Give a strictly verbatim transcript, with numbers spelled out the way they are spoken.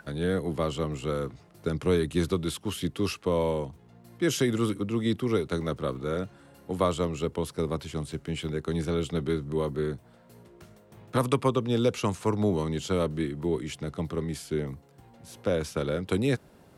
A nie uważam, że ten projekt jest do dyskusji tuż po pierwszej i dru- drugiej turze tak naprawdę. Uważam, że Polska dwa tysiące pięćdziesiąt jako niezależne by byłaby prawdopodobnie lepszą formułą. Nie trzeba by było iść na kompromisy z P S L em. To nie